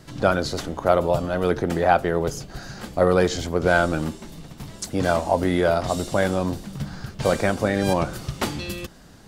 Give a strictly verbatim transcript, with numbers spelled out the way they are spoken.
done is just incredible. I mean, I really couldn't be happier with my relationship with them, and you know, I'll be uh, I'll be playing them till I can't play anymore.